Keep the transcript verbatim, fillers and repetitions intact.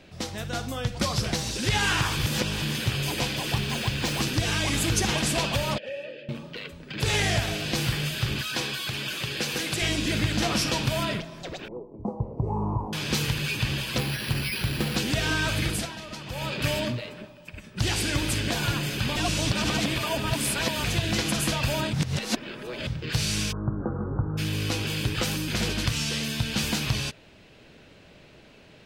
Это одно и то же. Я! Я изучаю свободу. Ты! Ты деньги ведешь рукой. Я отрицаю работу. Если у тебя моя пута, мои дома, все делиться с тобой.